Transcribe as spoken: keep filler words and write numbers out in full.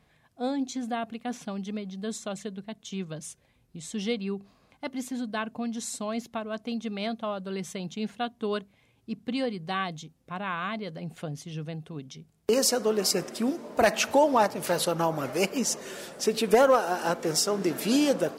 antes da aplicação de medidas socioeducativas, e sugeriu: é preciso dar condições para o atendimento ao adolescente infrator e prioridade para a área da infância e juventude. Esse adolescente que um praticou um ato infracional uma vez, se tiver a atenção devida,